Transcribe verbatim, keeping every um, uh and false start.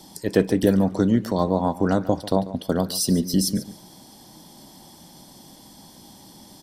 était également connu pour avoir un rôle important contre l'antisémitisme.